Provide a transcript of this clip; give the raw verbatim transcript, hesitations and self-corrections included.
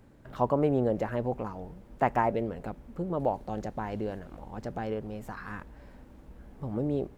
เขาก็ไม่มีเงินจะให้พวกเราแต่กลายเป็นเหมือนกับเพิ่งมาบอกตอนจะปลายเดือนอ่ะหมอจะปลายเดือนเมษาผมไม่มี